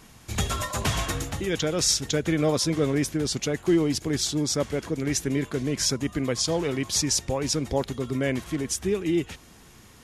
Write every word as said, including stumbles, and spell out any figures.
I večeras četiri nova singla na listi vas očekuju. Ispali su sa prethodne liste Mirko and Mix sa Deep in My Soul, Ellipsis, Poison, Portugal The Man i Feel It Still i